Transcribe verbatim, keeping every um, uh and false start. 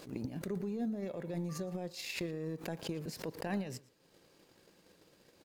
Lublinie. Próbujemy organizować takie spotkania z